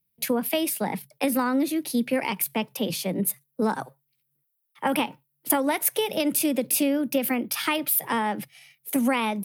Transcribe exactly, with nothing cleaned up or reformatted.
to a facelift as long as you keep your expectations low. Okay, so let's get into the two different types of threads